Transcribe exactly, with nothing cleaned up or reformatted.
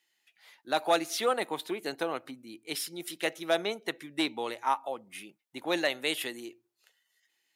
La coalizione costruita intorno al P D è significativamente più debole a oggi di quella invece di